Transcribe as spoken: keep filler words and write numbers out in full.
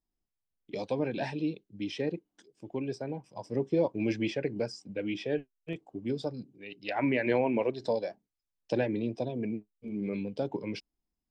يعتبر الأهلي بيشارك في كل سنة في أفريقيا، ومش بيشارك بس، ده بيشارك وبيوصل. يا عم يعني هو المرة دي طالع طالع منين؟ طالع من من منطقة مش